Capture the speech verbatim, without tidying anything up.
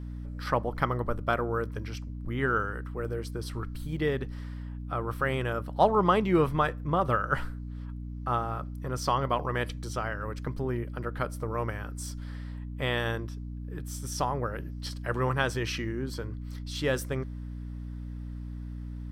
trouble coming up with a better word than just weird, where there's this repeated uh, refrain of, I'll remind you of my mother, uh, in a song about romantic desire, which completely undercuts the romance. And it's the song where it just everyone has issues, and she has things